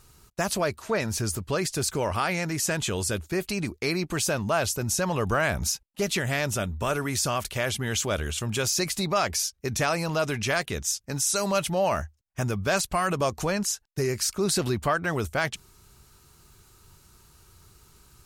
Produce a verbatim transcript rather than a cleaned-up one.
That's why Quince is the place to score high-end essentials at fifty to eighty percent less than similar brands. Get your hands on buttery soft cashmere sweaters from just sixty bucks, Italian leather jackets, and so much more. And the best part about Quince, they exclusively partner with factory